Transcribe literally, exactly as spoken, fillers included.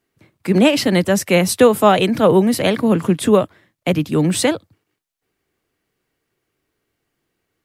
gymnasierne, der skal stå for at ændre unges alkoholkultur? Er det de unge selv?